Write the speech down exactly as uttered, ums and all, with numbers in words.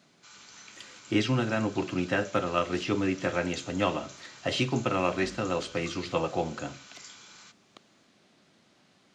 És una gran oportunitat per a la regió mediterrània espanyola, així com per a la resta dels països de la conca.